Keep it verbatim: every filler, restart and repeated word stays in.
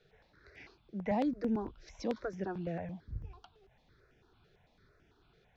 дай думал все поздравляю